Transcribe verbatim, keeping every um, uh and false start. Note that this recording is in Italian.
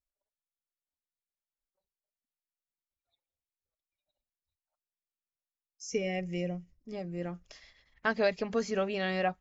Sì, è vero, è vero. Anche perché un po' si rovinano i rapporti.